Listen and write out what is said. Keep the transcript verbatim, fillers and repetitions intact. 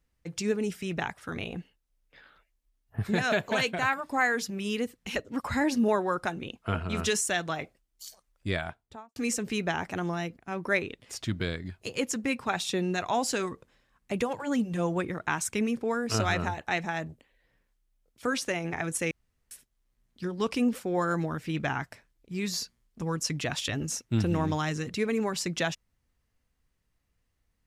Like, do you have any feedback for me? No, like that requires me to, it requires more work on me. Uh-huh. You've just said like, yeah, talk to me some feedback. And I'm like, oh, great. It's too big. It's a big question that also, I don't really know what you're asking me for. So uh-huh. I've had, I've had, first thing I would say, if you're looking for more feedback, use the word suggestions mm-hmm. to normalize it. Do you have any more suggestions?